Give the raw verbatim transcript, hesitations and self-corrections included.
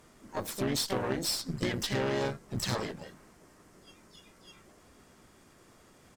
of three stories, the interior and Taliban.